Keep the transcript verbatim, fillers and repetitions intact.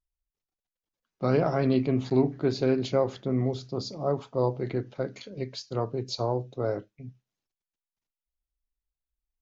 Bei einigen Fluggesellschaften muss das Aufgabegepäck extra bezahlt werden.